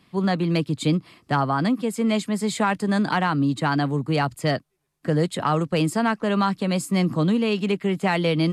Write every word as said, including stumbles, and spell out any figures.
bulunabilmek için davanın kesinleşmesi şartının aranmayacağına vurgu yaptı. Kılıç, Avrupa İnsan Hakları Mahkemesi'nin konuyla ilgili kriterlerinin